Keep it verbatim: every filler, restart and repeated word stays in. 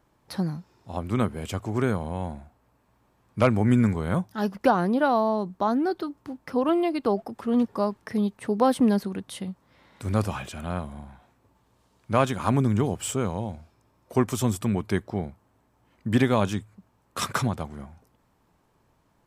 전화. 아, 누나 왜 자꾸 그래요? 날 못 믿는 거예요? 아니 그게 아니라 만나도 뭐 결혼 얘기도 없고 그러니까 괜히 조바심 나서 그렇지. 누나도 알잖아요. 나 아직 아무 능력 없어요. 골프 선수도 못 됐고 미래가 아직 캄캄하다고요.